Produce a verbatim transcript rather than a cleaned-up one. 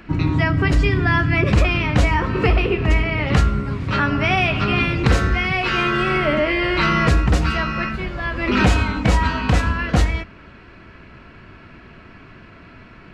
So put your loving hand out, baby. I'm begging, begging you. So put your loving hand out, darling.